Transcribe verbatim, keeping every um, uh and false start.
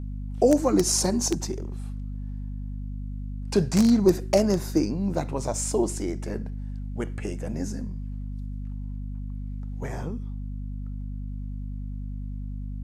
overly sensitive to deal with anything that was associated with paganism. Well,